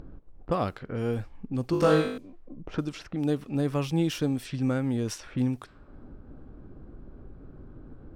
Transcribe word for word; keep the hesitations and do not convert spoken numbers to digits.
Tak, e, no tutaj przede wszystkim naj, najważniejszym filmem jest film,